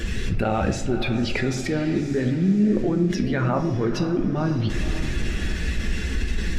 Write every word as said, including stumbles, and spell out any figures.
Da ist natürlich Christian in Berlin und wir haben heute mal wieder